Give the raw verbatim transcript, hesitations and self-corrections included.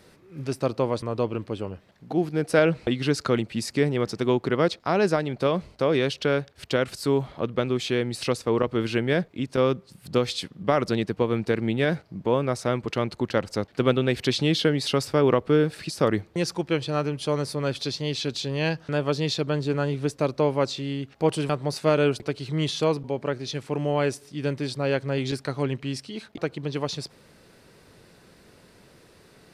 wystartować na dobrym poziomie. Główny cel Igrzyska Olimpijskie, nie ma co tego ukrywać, ale zanim to, to jeszcze w czerwcu odbędą się Mistrzostwa Europy w Rzymie i to w dość bardzo nietypowym terminie, bo na samym początku czerwca. To będą najwcześniejsze Mistrzostwa Europy w historii. Nie skupiam się na tym, czy one są najwcześniejsze, czy nie. Najważniejsze będzie na nich wystartować i poczuć atmosferę już takich mistrzostw, bo praktycznie formuła jest identyczna jak na Igrzyskach Olimpijskich. Taki będzie właśnie